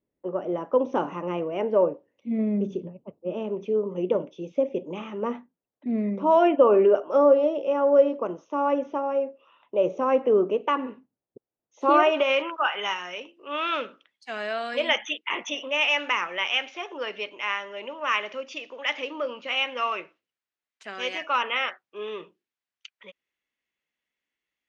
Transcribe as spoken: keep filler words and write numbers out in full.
gọi là, công sở hàng ngày của em rồi. Thì Ừm. chị nói thật với em chứ mấy đồng chí sếp Việt Nam á, Ừm. thôi rồi lượm ơi ấy, eo ơi, còn soi soi, này soi từ cái tăm, Khiếp! soi đến, gọi là, ấy ừm, Trời nên ơi! là chị à, chị nghe em bảo là em sếp người Việt à, người nước ngoài là thôi chị cũng đã thấy mừng cho em rồi. Thế Trời chứ ạ! còn á ừm.